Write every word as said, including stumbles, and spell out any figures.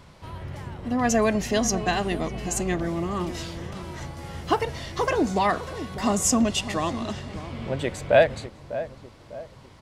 Otherwise I wouldn't feel so badly about pissing everyone off. How could, how could a LARP cause so much drama? What'd you expect?